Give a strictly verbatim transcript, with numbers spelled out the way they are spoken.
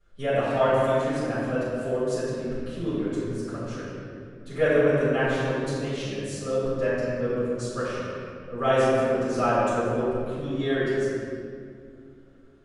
He had the hard features and athletic form said to be peculiar to his country, together with the natural intonation and slow, pedantic mode of expression, arising from a desire to avoid peculiarities